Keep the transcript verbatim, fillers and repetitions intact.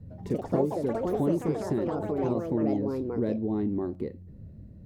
to close to twenty percent of California's red wine market.